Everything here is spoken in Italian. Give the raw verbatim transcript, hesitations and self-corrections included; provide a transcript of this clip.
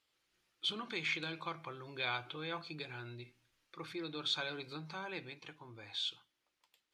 Sono pesci dal corpo allungato e occhi grandi, profilo dorsale orizzontale e ventre convesso.